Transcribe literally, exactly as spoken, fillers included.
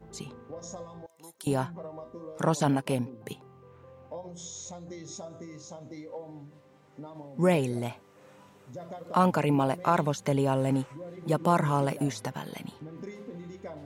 Lukija Rosanna Kemppi. Raille. Ankarimmalle arvostelijalleni ja parhaalle ystävälleni.